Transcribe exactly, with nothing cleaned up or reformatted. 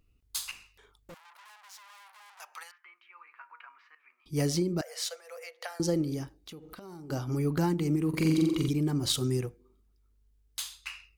Yazimba essomero e Tanzania kyokka nga mu Uganda emiruka egimu tegirina masomero.